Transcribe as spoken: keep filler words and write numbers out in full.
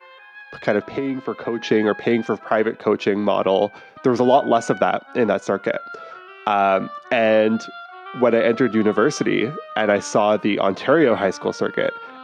kind of paying for coaching or paying for private coaching model, there was a lot less of that in that circuit. Um, and when I entered university and I saw the Ontario high school circuit,